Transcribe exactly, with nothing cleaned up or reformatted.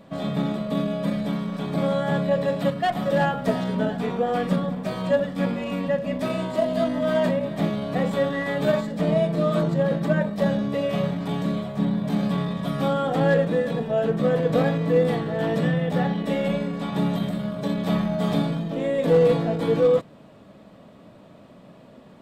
कतरा बचना दीवानों जब कभी लगे पीछे तुम्हारे ऐसे में बस देखो चल पर चलते हर दिन हर पल बनते हैं नए डंडे खेले खतरों